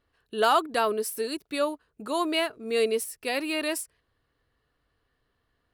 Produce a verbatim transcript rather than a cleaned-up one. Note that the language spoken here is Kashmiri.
لاک ڈاونہٕ سۭتۍ پیوٚو گوٚو مےٚ میٲنِس کیریرس۔